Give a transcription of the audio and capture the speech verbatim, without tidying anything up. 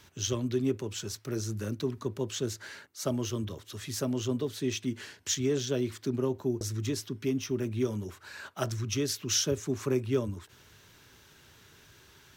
rządy nie poprzez prezydentów, tylko poprzez samorządowców. I samorządowcy, jeśli przyjeżdża ich w tym roku z dwudziestu pięciu regionów, a dwudziestu szefów regionów,